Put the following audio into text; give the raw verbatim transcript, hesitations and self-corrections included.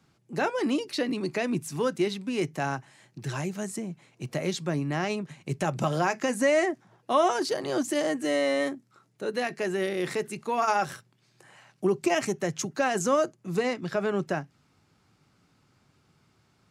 גם אני, כשאני מקיים מצוות, יש בי את הדרייב הזה, את האש בעיניים, את הברק הזה, או שאני עושה את זה, אתה יודע, כזה חצי כוח. הוא לוקח את התשוקה הזאת ומכוון אותה.